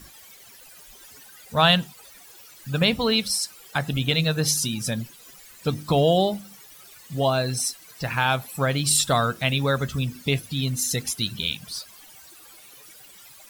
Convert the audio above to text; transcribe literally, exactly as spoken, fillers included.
Ryan, the Maple Leafs at the beginning of this season, the goal was to have Freddie start anywhere between fifty and sixty games.